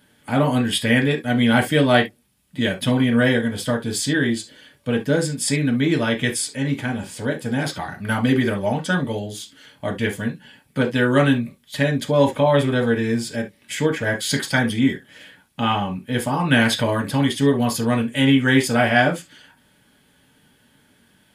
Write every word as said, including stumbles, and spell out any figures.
I don't understand it. I mean, I feel like, yeah, Tony and Ray are going to start this series, but it doesn't seem to me like it's any kind of threat to NASCAR. Now, maybe their long-term goals are different, but they're running ten, twelve cars, whatever it is, at short tracks six times a year. Um, if I'm NASCAR and Tony Stewart wants to run in any race that I have,